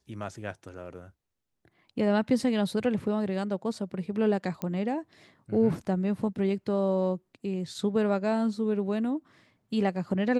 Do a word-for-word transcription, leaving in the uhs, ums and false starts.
y más gastos, la verdad. Y además piensa que nosotros le fuimos agregando cosas. Por ejemplo, la cajonera. Ujú. Uf, también fue un proyecto eh, súper bacán, súper bueno. Y la cajonera